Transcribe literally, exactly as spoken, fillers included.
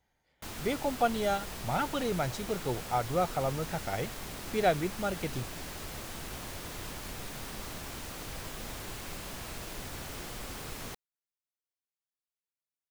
बे कम्पानिया माबोरै मानसिफोरखौ आदुवा खालामनो थाखाय पिरामिड मार्केटिं